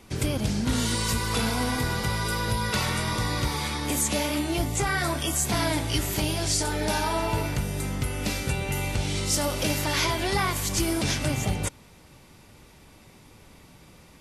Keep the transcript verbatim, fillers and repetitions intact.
Didn't need to go. It's getting you down, it's time you feel so low. So if I have left you with a